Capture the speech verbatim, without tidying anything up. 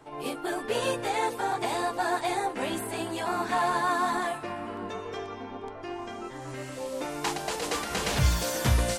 It will be there forever, embracing your heart.